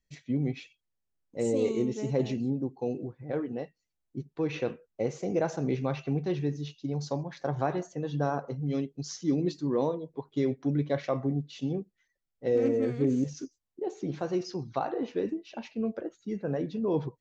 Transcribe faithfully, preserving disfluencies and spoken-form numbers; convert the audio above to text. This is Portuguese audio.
filmes, é, Sim, ele se verdade. redimindo com o Harry, né? E, poxa, é sem graça mesmo. Acho que muitas vezes queriam só mostrar várias cenas da Hermione com ciúmes do Ron, porque o público ia achar bonitinho é, ver Uhum. isso. E assim, fazer isso várias vezes, acho que não precisa, né? E de novo,